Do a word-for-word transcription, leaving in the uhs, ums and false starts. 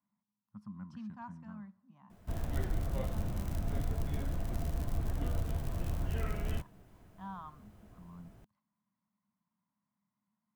That's a membership Team Costco thing, huh? or yeah. Um